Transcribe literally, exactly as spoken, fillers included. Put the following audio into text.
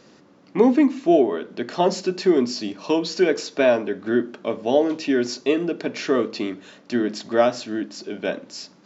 Moving forward, the constituency hopes to expand the group of volunteers in the patrol team through its grassroots events.